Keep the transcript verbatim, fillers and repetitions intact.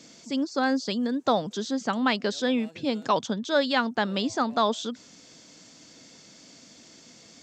心酸谁能懂？只是想买个生鱼片，搞成这样，但没想到是。